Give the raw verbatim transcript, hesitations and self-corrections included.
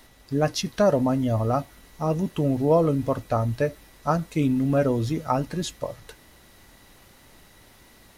La città romagnola ha avuto un ruolo importante anche in numerosi altri sport.